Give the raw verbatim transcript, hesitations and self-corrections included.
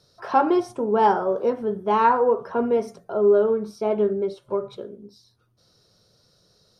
comest well, if thou comest alone, said misfortunes.